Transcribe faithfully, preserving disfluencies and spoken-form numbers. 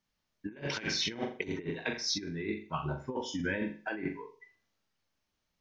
L'attraction était actionnée par la force humaine à l'époque.